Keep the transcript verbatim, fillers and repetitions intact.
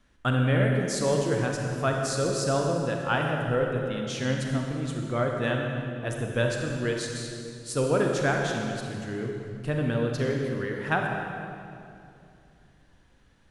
An American soldier has to fight so seldom that I have heard that the insurance companies regard them as the best of risks. So what attraction, Mister Drew, can a military career have?